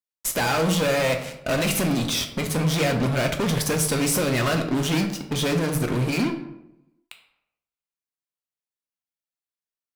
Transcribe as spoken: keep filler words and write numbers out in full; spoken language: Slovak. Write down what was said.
stav, že nechcem nič, nechcem žiadnu hračku, že chcem si to vyslovene len užiť, že jeden s druhým.